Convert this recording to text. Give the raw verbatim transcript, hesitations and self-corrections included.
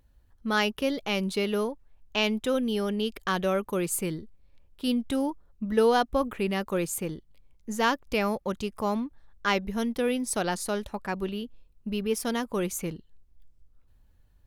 Michelangelo এণ্ট'নিওনিক আদৰ কৰিছিল কিন্তু ব্ল'আপক ঘৃণা কৰিছিল, যাক তেওঁ অতি কম আভ্যন্তৰীণ চলাচল থকা বুলি বিবেচনা কৰিছিল।